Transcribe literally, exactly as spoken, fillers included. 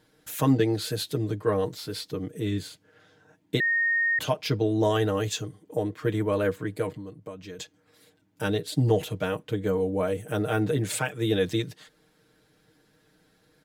funding system, the grant system, is a touchable line item on pretty well every government budget, and it's not about to go away. And and in fact, the, you know the